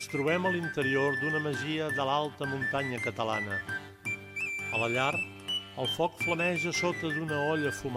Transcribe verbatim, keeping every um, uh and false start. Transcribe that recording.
Ens trobem a l'interior d'una masia de l'alta muntanya catalana. A la llar, el foc flameja sota d'una olla fumant.